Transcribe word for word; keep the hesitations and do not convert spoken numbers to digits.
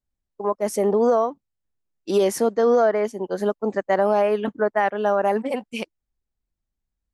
como que se endeudó y esos deudores entonces lo contrataron a él y lo explotaron laboralmente.